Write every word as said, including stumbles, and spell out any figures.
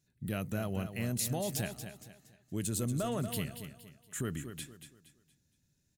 Got that Got one. That one. And, and Small Town, which is which a Mellencamp tribute. tribute.